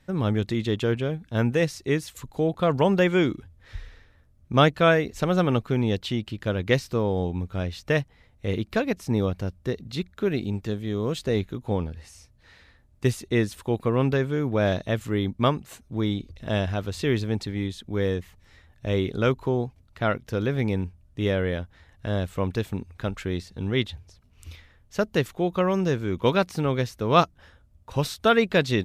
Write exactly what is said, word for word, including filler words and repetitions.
I'm your ディージェー Jojo, and this is 福岡 Rendezvous. 毎回さまざまな国や地域からゲストをお迎えして、いっかげつにわたってじっくりインタビューをしていくコーナーです。This is 福岡 Rendezvous, where every month we、uh, have a series of interviews with a local character living in the area、uh, from different countries and regions. さて、福岡 Rendezvous ごがつのゲストはコスタリカ人